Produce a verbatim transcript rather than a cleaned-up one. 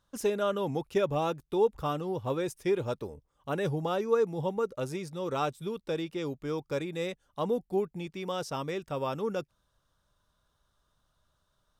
સેનાનો મુખ્ય ભાગ તોપખાનું હવે સ્થિર હતું અને હુમાયુએ મુહમ્મદ અઝીઝનો રાજદૂત તરીકે ઉપયોગ કરીને અમુક કૂટનીતિમાં સામેલ થવાનું નક્કી કર્યું.